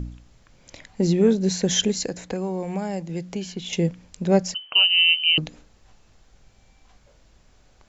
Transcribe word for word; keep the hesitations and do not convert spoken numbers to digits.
звезды сошлись от второго мая две тысячи двадцать первого года